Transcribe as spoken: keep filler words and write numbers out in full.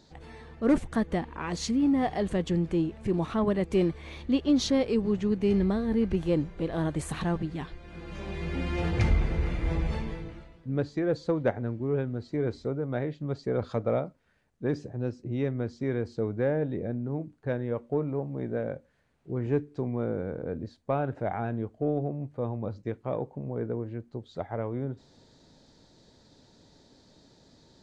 رفقة عشرين ألف جندي في محاولة لإنشاء وجود مغربي بالأراضي الصحراوية. المسيرة السوداء احنا نقولها المسيرة السوداء، ما هيش المسيرة الخضراء، ليس احنا هي مسيرة سوداء، لأنه كان يقول لهم إذا وجدتم الإسبان فعانقوهم فهم أصدقاؤكم، وإذا وجدتم الصحراويون